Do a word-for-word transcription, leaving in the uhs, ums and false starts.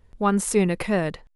One soon occurred.